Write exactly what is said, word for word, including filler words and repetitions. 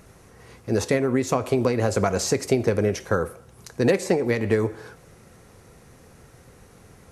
And the standard resaw king blade has about a sixteenth of an inch curve. The next thing that we had to do